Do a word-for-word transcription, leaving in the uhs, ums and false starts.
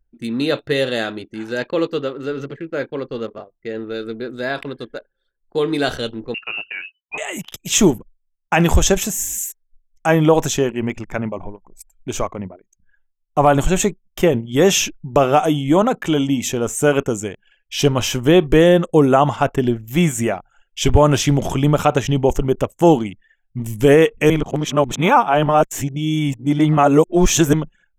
מי הפרא האמיתי, זה הכל אותו דבר, זה, זה פשוט הכל אותו דבר, כן? זה, זה, זה היה יכול להיות אותה, כל מילה אחרת במקום. שוב, אני חושב ש... אני לא רוצה שיהיה רימיק לקניבל הולוקוסט, לשואה קוניבלית. אבל אני חושב שכן, יש ברעיון הכללי של הסרט הזה, שמשווה בין עולם הטלוויזיה, שבו אנשים אוכלים אחד השני באופן מטאפורי, ואין לחום משנה בשנייה, האם רציתי דילי מה לא, שזה